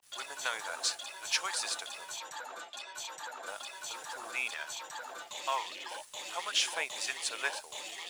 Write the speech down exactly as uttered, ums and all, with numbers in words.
Women know that. The choicest of them. Uh, a little leaner. Oh, how much fame is in so little?